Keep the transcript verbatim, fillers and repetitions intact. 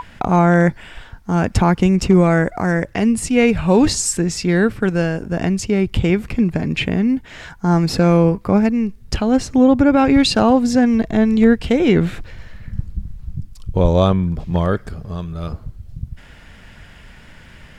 are uh, talking to our, our N C A hosts this year for the, the N C A Cave Convention. Um, so go ahead and tell us a little bit about yourselves and, and your cave. Well, I'm Mark. I'm the